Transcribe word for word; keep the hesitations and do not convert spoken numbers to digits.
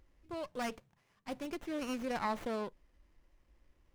People, like, I think it's really easy to also